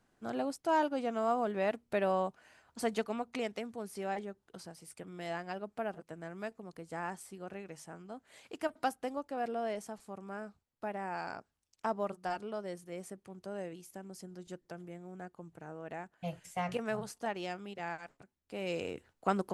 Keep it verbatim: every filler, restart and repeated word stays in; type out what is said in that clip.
no le gustó algo, ya no va a volver, pero, o sea, yo como cliente impulsiva, yo, o sea, si es que me dan algo para retenerme, como que ya sigo regresando y capaz tengo que verlo de esa forma para abordarlo desde ese punto de vista, no siendo yo también una compradora que me Exacto. gustaría mirar que cuando